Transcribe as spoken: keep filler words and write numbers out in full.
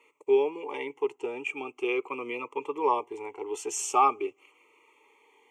como é importante manter a economia na ponta do lápis, né, cara? Você sabe